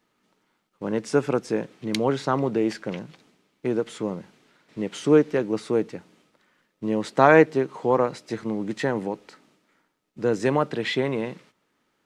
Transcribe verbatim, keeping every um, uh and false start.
Хванете се в ръце. Не може само да искаме и да псуваме. Не псувайте, а гласувайте. Не оставяйте хора с технологичен вод да вземат решение